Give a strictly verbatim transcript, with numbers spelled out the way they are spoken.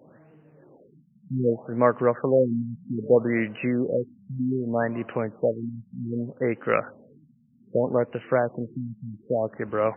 This is Mark Ruffalo, W G S U ninety point seven Acra. Don't let the fracking shock you, bro.